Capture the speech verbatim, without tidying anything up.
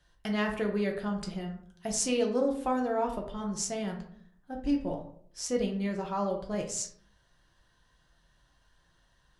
And after we are come to him, I see a little farther off upon the sand a people sitting near the hollow place.